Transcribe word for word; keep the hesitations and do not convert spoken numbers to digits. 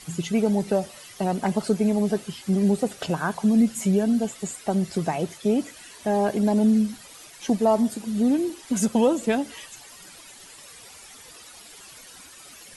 die Schwiegermutter, ähm, einfach so Dinge, wo man sagt, ich muss das klar kommunizieren, dass das dann zu weit geht, äh, in meinen Schubladen zu wühlen, sowas, ja.